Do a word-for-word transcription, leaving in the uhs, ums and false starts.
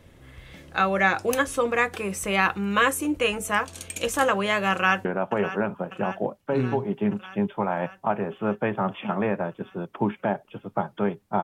Ahora, una sombra que sea más intensa, esa la voy a agarrar. 觉得会有任何效果 Facebook 已经已经出来，而且是非常强烈的，就是 pushback， 就是反对啊